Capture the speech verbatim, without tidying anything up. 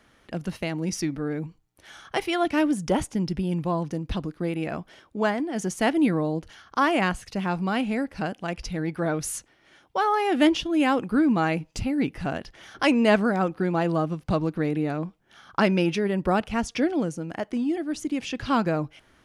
of the family Subaru. I feel like I was destined to be involved in public radio when, as a seven-year-old, I asked to have my hair cut like Terry Gross. While I eventually outgrew my Terry cut, I never outgrew my love of public radio. I majored in broadcast journalism at the University of Chicago